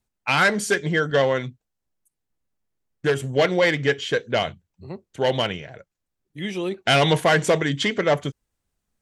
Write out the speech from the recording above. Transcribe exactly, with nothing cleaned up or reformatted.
I'm sitting here going, there's one way to get shit done. Mm-hmm. Throw money at it. Usually. And I'm going to find somebody cheap enough to